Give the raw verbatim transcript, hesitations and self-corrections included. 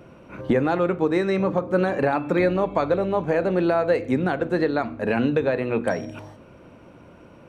എന്നാൽ ഒരു പുതിയ നിയമഭക്തന് രാത്രിയെന്നോ പകലെന്നോ ഭേദമില്ലാതെ ഇന്ന് അടുത്ത് ചെല്ലാം രണ്ട് കാര്യങ്ങൾക്കായി.